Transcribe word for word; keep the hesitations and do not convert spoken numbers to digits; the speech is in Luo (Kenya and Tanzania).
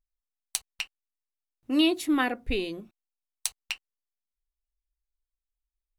Ng'ich mar piny